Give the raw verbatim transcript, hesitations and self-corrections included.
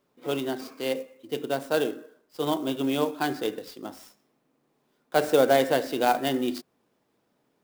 取りなしていてくださるその恵みを感謝いたします。かつては大祭司が年に